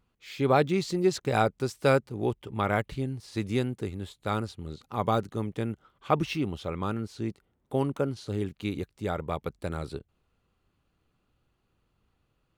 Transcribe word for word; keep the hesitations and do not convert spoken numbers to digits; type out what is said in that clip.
شیواجی سٕنٛدِس قیادتس تحت ووٚتھ مراٹھاہن سِدھین تہٕ ہندوستانس منٛز آباد گٲمٕتین حبشی مُسلمانن سۭتۍ کونکن سٲحِل کہِ اختیار باپتھ تناضہٕ۔